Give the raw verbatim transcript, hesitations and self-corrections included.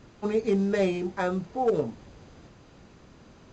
in name and form.